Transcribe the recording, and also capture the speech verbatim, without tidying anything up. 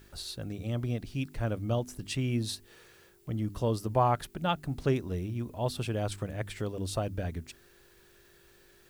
And the ambient heat kind of melts the cheese when you close the box, but not completely. You also should ask for an extra little side bag of cheese.